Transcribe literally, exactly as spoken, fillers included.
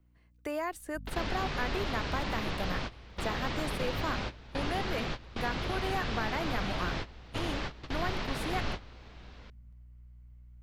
ᱛᱮᱭᱟᱨ ᱥᱟᱹᱛ ᱥᱟᱯᱲᱟᱣ ᱟᱹᱰᱤ ᱱᱟᱯᱟᱭ ᱛᱟᱦᱮᱸ ᱠᱟᱱᱟ, ᱡᱟᱦᱟᱸᱛᱮ ᱥᱮᱯᱷᱼᱟᱜ ᱦᱩᱱᱟᱹᱨ ᱨᱮ ᱜᱟᱹᱠᱷᱩᱲ ᱨᱮᱭᱟᱜ ᱵᱟᱰᱟᱭ ᱧᱟᱢᱚᱜᱼᱟ ᱾ ᱤᱧ ᱱᱚᱶᱟᱧ ᱠᱩᱥᱤᱭᱟᱜ